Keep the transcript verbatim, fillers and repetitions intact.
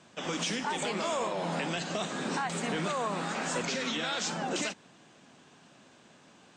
Un peu de chute. Ah, c'est beau. Ah, c'est beau. Quelle image.